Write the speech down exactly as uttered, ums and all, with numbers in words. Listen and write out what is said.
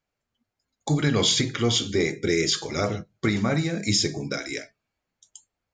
Cubre los ciclos de preescolar, primaria y secundaria.